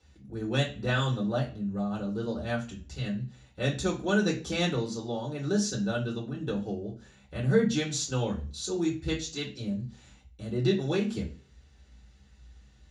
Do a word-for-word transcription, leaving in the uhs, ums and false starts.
We went down the lightning rod a little after ten, and took one of the candles along and listened under the window hole and heard Jim snoring, so we pitched it in, and it didn't wake him.